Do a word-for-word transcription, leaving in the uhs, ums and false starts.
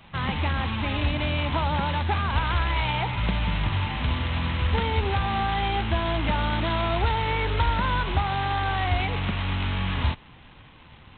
I can't see any for the price. Sweet lies done gone away my mind.